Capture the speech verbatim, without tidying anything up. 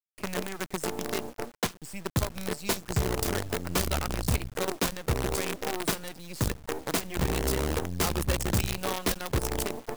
in the mirror, cause if you did, you see the problem is you, cause you're a prick. Know that I'm the scapegoat whenever the rain falls, whenever you slip, or when you're in a tip. I was there to lean on when I was a kid.